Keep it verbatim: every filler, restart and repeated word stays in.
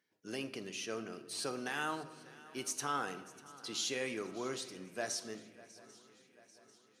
Link in the show notes. So now it's time to share your worst investment